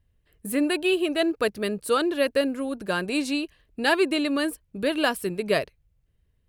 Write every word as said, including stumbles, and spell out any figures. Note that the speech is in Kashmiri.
زِنٛدگی ہٕنٛدٮ۪ن پٔتمٮ۪ن ژۄن رٮ۪تن روٗد گاندھی جی نَوِ دِلہِ منٛز بِرلا سٕنٛدِ گَرِ۔